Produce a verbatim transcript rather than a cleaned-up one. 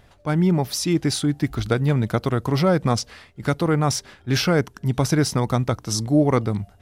Помимо всей этой суеты каждодневной, которая окружает нас и которая нас лишает непосредственного контакта с городом,